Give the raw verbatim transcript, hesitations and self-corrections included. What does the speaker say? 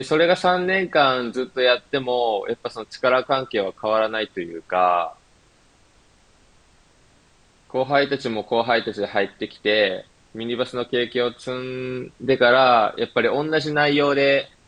それがさんねんかんずっとやっても、やっぱその力関係は変わらないというか、後輩たちも後輩たちで入ってきて、ミニバスの経験を積んでから、やっぱり同じ内容で